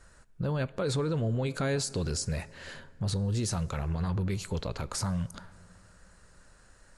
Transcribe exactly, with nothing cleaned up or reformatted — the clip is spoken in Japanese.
でもやっぱりそれでも思い返すとですね、まあ、そのおじいさんから学ぶべきことはたくさん